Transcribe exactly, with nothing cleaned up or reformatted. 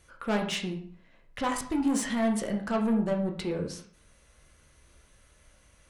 cried she, clasping his hands and covering them with tears.